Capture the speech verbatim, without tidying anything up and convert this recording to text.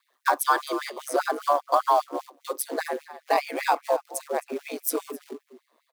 atọ n'ime ụzọ anọ ọnụọgụ otu narị na iri abụọ pụtara iri itoolu